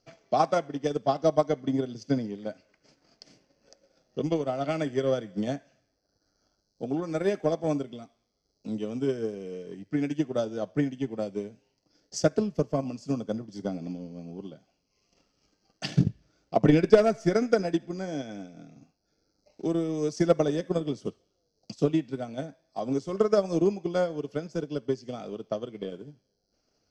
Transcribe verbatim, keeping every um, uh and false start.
பார்த்தா பிடிக்காது, பார்க்க பார்க்க அப்படிங்கிற லிஸ்ட்டு நீங்கள் இல்லை. ரொம்ப ஒரு அழகான ஹீரோவாக இருக்கீங்க. உங்களோட நிறைய குழப்பம் வந்திருக்கலாம். இங்கே வந்து இப்படி நடிக்கக்கூடாது, அப்படி நடிக்கக்கூடாது. சட்டில் பெர்ஃபார்மன்ஸ்னு ஒன்று கண்டுபிடிச்சிருக்காங்க நம்ம ஊரில். அப்படி நடித்தாதான் சிறந்த நடிப்புன்னு ஒரு சில பல இயக்குநர்கள் சொல் சொல்லிட்டு இருக்காங்க. அவங்க சொல்றது அவங்க ரூமுக்குள்ள ஒரு ஃப்ரெண்ட்ஸ் சர்க்கிளில் பேசிக்கலாம், அது ஒரு தவறு கிடையாது.